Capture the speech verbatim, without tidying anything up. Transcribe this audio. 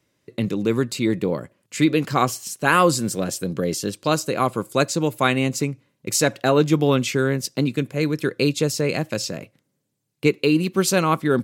and delivered to your door. Treatment costs thousands less than braces, plus they offer flexible financing, accept eligible insurance, and you can pay with your H S A F S A. Get eighty percent off your